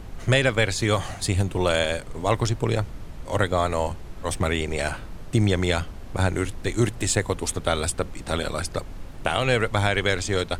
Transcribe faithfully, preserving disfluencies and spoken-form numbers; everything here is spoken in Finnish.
Meidän versio, siihen tulee valkosipulia, oreganoa, rosmariinia, timjamia, vähän yrtti, yrttisekoitusta tällaista italialaista. Tää on vähän eri versioita.